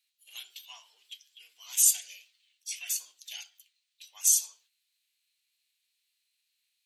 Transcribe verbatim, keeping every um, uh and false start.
vingt-trois route de Brassalet, soixante-quatre, trois cents